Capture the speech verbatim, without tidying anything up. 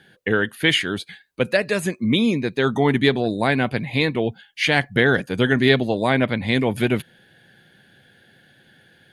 Eric Fisher's, but that doesn't mean that they're going to be able to line up and handle Shaq Barrett, that they're going to be able to line up and handle Vita